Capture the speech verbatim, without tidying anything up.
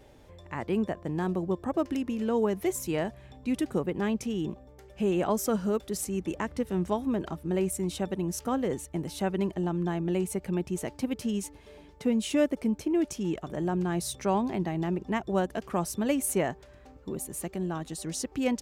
adding that the number will probably be lower this year due to COVID nineteen. He also hoped to see the active involvement of Malaysian Chevening scholars in the Chevening Alumni Malaysia Committee's activities to ensure the continuity of the alumni's strong and dynamic network across Malaysia, who is the second largest recipient